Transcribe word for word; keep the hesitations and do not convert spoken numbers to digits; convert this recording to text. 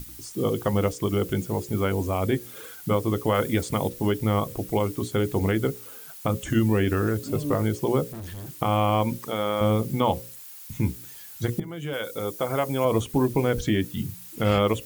kamera sleduje prince vlastně za jeho zády. Byla to taková jasná odpověď na popularitu série Tomb Raider. A Tomb Raider, jak se správně slovuje. A uh, no, hm. řekněme, že ta hra měla rozporuplné přijetí. Uh,